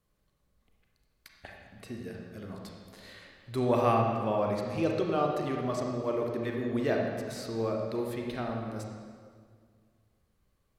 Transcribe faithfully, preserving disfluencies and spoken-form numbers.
tio eller något. Då han var liksom helt dominant, gjorde massa mål och det blev ojämnt. Så då fick han